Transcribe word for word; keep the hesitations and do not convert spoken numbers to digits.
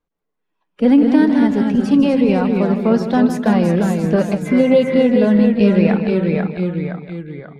Killington has a teaching area for the first-time skiers, the Accelerated Learning Area.